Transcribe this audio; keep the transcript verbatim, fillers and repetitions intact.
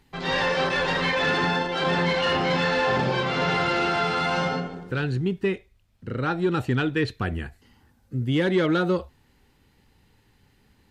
Transmite Radio Nacional de España. Diario Hablado